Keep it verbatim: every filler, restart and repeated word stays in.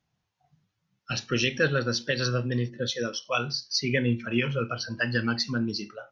Els projectes les despeses d'administració dels quals siguen inferiors al percentatge màxim admissible.